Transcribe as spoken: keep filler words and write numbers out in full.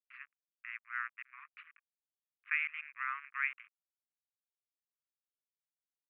They were demoted, failing ground grading.